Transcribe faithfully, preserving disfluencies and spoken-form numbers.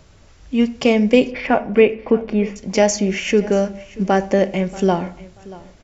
You can bake Shortbread Cookies just with sugar, butter and flour.